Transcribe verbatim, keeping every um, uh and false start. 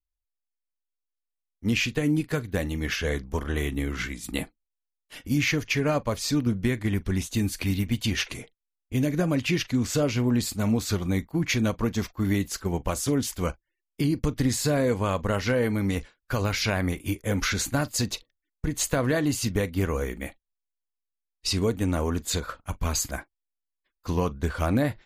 Нищета никогда не мешает бурлению жизни. Еще вчера повсюду бегали палестинские ребятишки. Иногда мальчишки усаживались на мусорной куче напротив кувейтского посольства и, потрясая воображаемыми калашами и эм шестнадцать, представляли себя героями. Сегодня на улицах опасно. Клод де Хане